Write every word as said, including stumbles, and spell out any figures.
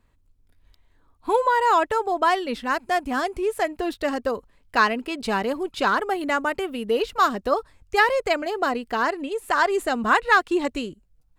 હું મારા ઓટોમોબાઈલ નિષ્ણાતના ધ્યાનથી સંતુષ્ટ હતો કારણ કે જ્યારે હું ચાર મહિના માટે વિદેશમાં હતો ત્યારે તેમણે મારી કારની સારી સંભાળ રાખી હતી.